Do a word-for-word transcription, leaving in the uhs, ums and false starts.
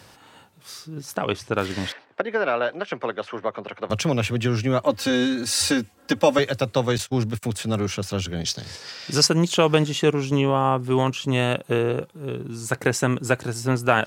stałeś w Straży Granicznej. Panie generale, na czym polega służba kontraktowa? Czym ona się będzie różniła od y, z typowej, etatowej służby funkcjonariusza Straży Granicznej? Zasadniczo będzie się różniła wyłącznie y, y, z zakresem, zakresem zda-